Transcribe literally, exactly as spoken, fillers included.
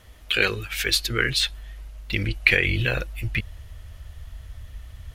Grell Festivals, die Michaela im